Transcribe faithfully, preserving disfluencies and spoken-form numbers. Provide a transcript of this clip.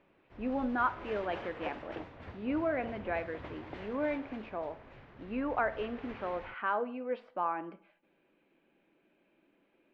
You will not feel like you're gambling. You are in the driver's seat. You are in control. You are in control of how you respond